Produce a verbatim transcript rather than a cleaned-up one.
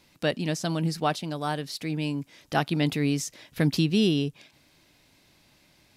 But, you know, someone who's watching a lot of streaming documentaries from T V,